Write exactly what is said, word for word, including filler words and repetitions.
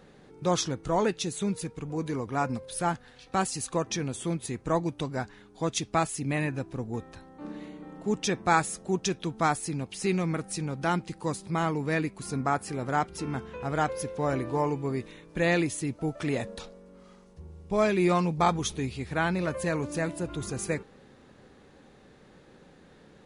Došlo je proleće, sunce probudilo gladnog psa, pas je skočio na sunce i proguto ga, hoće pas i mene da proguta. Kuče pas, kuče tu pasino, psino mrcino, dam ti kost malu, veliku sam bacila vrapcima, a vrapce pojeli golubovi, prejeli se i pukli, eto. Pojeli i onu babu što ih je hranila, celu celcatu sa sve